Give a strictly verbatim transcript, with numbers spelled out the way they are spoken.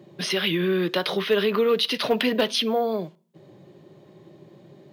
Sérieux, t'as trop fait le rigolo, tu t'es trompé de bâtiment.